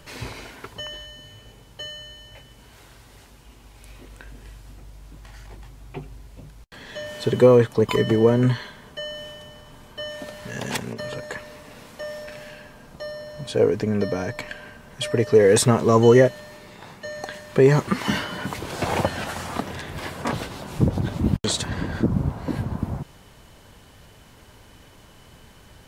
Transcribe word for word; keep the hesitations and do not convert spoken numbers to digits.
So to go, click A B one, and look, it's everything in the back. It's pretty clear. It's not level yet, but yeah. Just